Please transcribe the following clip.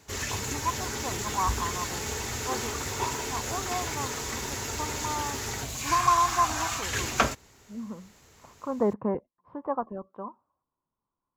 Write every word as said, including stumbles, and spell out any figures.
핫도그 이런 거 안 하고 그래서 그냥 오늘은 구성만 구성만 한다고 했어요. 그런데 이렇게 실제가 되었죠.